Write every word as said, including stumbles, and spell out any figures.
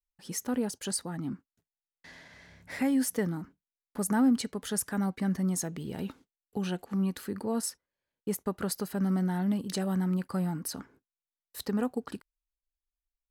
Historia z przesłaniem. Hej Justyno, poznałem cię poprzez kanał Piąty Nie Zabijaj. Urzekł mnie twój głos. Jest po prostu fenomenalny i działa na mnie kojąco. W tym roku klik...